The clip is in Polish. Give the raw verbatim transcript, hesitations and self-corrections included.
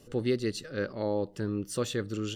powiedzieć o tym, co się w drużynie